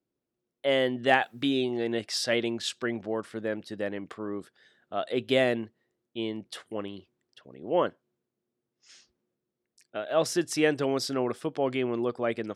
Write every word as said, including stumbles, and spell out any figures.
and that being an exciting springboard for them to then improve uh, again in twenty twenty-one. Uh, El Cid Ciento wants to know what a football game would look like in the